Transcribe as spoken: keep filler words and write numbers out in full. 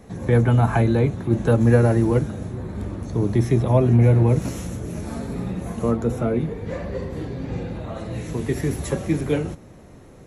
We have done a highlight with the mirror ari work. So this is all mirror work for the sari. So this is Chhattisgarh